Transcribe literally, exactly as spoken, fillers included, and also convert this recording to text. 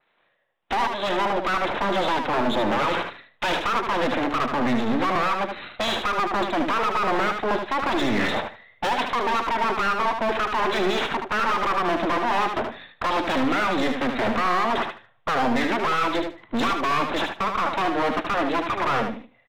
Todos os voluntários são dezoito anos ou mais, prestaram positivo para a covid dezenove e estavam com sintomas há no máximo cinco dias. Eles também apresentavam um fator de risco para o agravamento da doença, como ter mais de sessenta anos, ou obesidade, diabetes ou qualquer doença cardíaca grave.